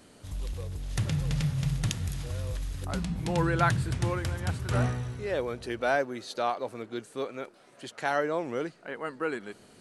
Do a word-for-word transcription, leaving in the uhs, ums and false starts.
More relaxed this morning than yesterday? Yeah, it wasn't too bad. We started off on a good foot and it just carried on, really. It went brilliantly.